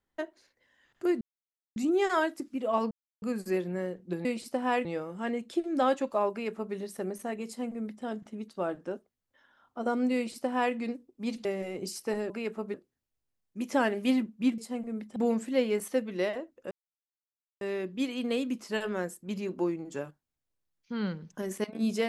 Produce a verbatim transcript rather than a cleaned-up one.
Böyle dünya artık bir algı üzerine dönüyor. İşte her dönüyor. Hani kim daha çok algı yapabilirse. Mesela geçen gün bir tane tweet vardı. Adam diyor işte her gün bir e, işte algı yapabil bir tane bir bir geçen gün bir tane bonfile yese bile e, bir ineği bitiremez bir yıl boyunca. Hmm. Hani sen yiyeceğin